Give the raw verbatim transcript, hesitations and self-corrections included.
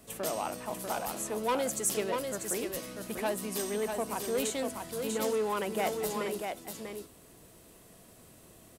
for a lot of health products. So one is just give it for free, because these are really poor populations. We know we want to get as many